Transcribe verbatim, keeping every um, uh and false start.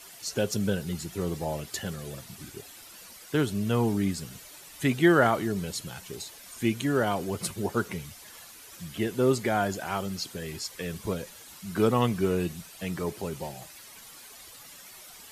Stetson Bennett needs to throw the ball to ten or eleven people. There's no reason. Figure out your mismatches. Figure out what's working. Get those guys out in space and put good on good and go play ball.